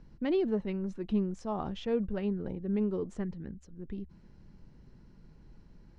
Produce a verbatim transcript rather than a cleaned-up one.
Many of the things the king saw showed plainly the mingled sentiments of the people.